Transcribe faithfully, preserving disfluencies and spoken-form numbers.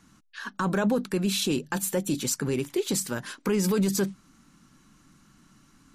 Обработка вещей от статического электричества производится